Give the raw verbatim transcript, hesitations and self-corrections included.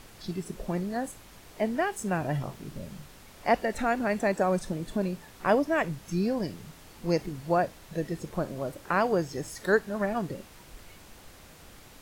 She disappointing us, and that's not a healthy thing. At that time, hindsight's always twenty twenty, I was not dealing with what the disappointment was. I was just skirting around it.